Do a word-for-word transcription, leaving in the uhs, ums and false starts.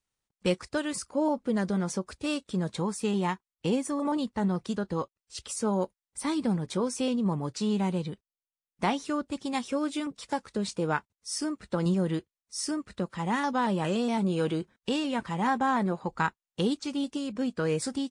ベクトルスコープなどの測定器の調整や映像モニタの輝度と色相、彩度の調整にも用いられる。代表的な標準規格としては、スンプトによる、スンプトカラーバーやエーエーによる、エーやカラーバーのほか、エイチディーティーブイ と エスディー